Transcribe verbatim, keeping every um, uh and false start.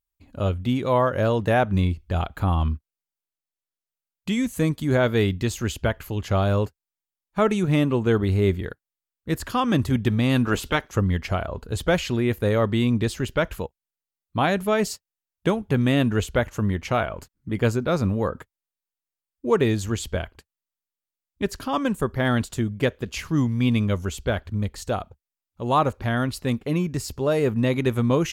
of d r l dabney dot com. Do you think you have a disrespectful child? How do you handle their behavior? It's common to demand respect from your child, especially if they are being disrespectful. My advice? Don't demand respect from your child, because it doesn't work. What is respect? It's common for parents to get the true meaning of respect mixed up. A lot of parents think any display of negative emotion